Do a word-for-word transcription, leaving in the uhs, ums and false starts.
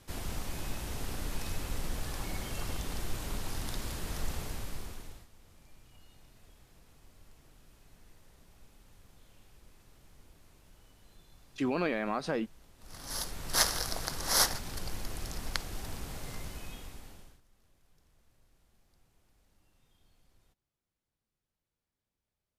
Sí, bueno, y además hay...